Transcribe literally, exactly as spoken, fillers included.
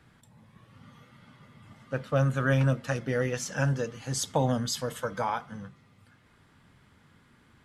But when the reign of Tiberius ended, his poems were forgotten.